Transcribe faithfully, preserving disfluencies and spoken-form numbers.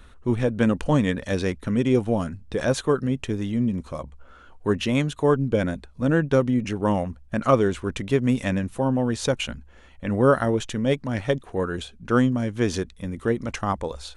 who had been appointed as a committee of one to escort me to the Union Club, where James Gordon Bennett, Leonard W. Jerome, and others were to give me an informal reception, and where I was to make my headquarters during my visit in the great metropolis.